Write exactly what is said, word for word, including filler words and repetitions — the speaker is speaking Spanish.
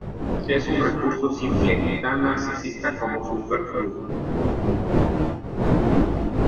Es un recurso simple, tan narcisista como superfluo.